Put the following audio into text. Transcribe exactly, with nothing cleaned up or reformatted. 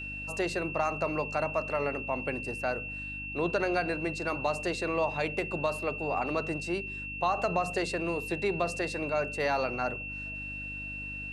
Station ప్రాంతంలో కరపత్రాలను పంపిణీ చేశారు. నూతనంగా నిర్మించిన బస్ స్టేషన్లో హైటెక్ బస్సులకు అనుమతించి పాత బస్ స్టేషన్ను సిటీ బస్ స్టేషన్గా చేయాలన్నారు.